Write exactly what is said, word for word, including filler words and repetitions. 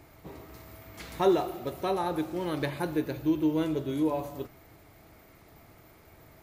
هلا بالطلعه بيكون عم بيحدد حدوده وين بده يوقف.